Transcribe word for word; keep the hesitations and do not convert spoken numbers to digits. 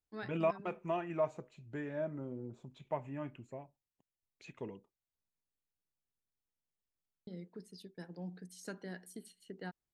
Ouais, Mais là, vraiment. maintenant, il a sa petite B M, euh, son petit pavillon et tout ça. Psychologue. Et écoute, c'est super. Donc, si ça t'est- si c'était